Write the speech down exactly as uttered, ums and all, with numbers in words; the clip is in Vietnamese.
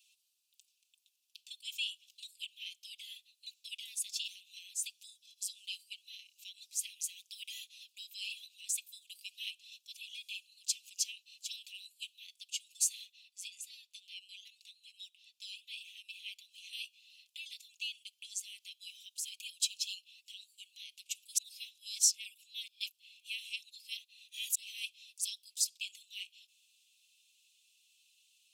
Thưa quý vị, mức khuyến mại tối đa, mức tối đa giá trị hàng hóa dịch vụ dùng để khuyến mại và mức giảm giá tối đa đối với hàng hóa dịch vụ được khuyến mại có thể lên đến một trăm phần trăm trong tháng khuyến mại tập trung quốc gia diễn ra từ ngày mười lăm tháng mười một tới ngày hai mươi hai tháng mười hai. Đây là thông tin được đưa ra tại buổi họp giới thiệu chương trình tháng khuyến mại tập trung quốc gia do Cục Xúc tiến Thương mại